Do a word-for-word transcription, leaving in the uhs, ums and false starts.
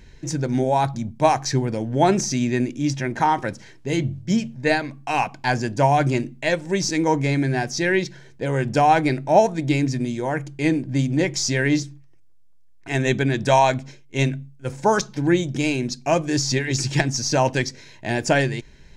to the Milwaukee Bucks, who were the one seed in the Eastern Conference. They beat them up as a dog in every single game in that series. They were a dog in all of the games in New York in the Knicks series, and they've been a dog in the first three games of this series against the Celtics. And I tell you, they